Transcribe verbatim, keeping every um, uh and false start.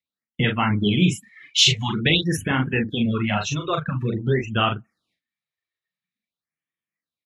evanghelist și vorbești despre antreprenoriat și nu doar că vorbești, dar